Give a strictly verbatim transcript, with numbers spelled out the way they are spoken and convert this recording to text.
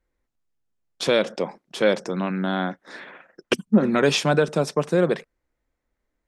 Certo, certo, non, non riesci mai ad avere il trasporto aereo perché